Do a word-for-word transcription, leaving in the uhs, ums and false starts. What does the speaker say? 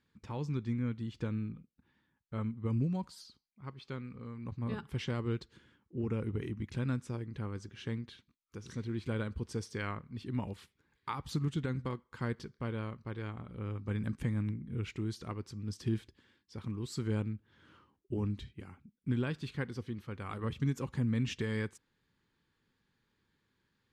tausende Dinge, die ich dann ähm, über Momox habe ich dann äh, nochmal ja. verscherbelt oder über E B Kleinanzeigen teilweise geschenkt. Das ist natürlich leider ein Prozess, der nicht immer auf absolute Dankbarkeit bei der bei der äh, bei den Empfängern äh, stößt, aber zumindest hilft, Sachen loszuwerden. Und ja, eine Leichtigkeit ist auf jeden Fall da. Aber ich bin jetzt auch kein Mensch, der jetzt